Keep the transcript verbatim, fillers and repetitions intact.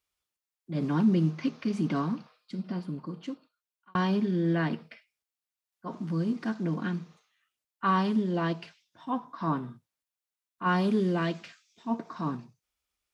Để nói mình thích cái gì đó, chúng ta dùng cấu trúc I like cộng với các đồ ăn. I like popcorn. I like popcorn.